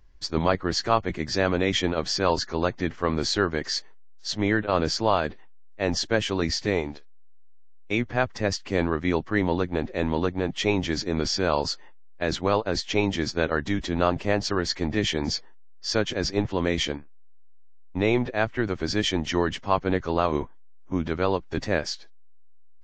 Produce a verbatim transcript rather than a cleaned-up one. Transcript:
The microscopic examination of cells collected from the cervix, smeared on a slide, and specially stained. A pap test can reveal premalignant and malignant changes in the cells, as well as changes that are due to non-cancerous conditions, such as inflammation. Named after the physician George Papanicolaou, who developed the test.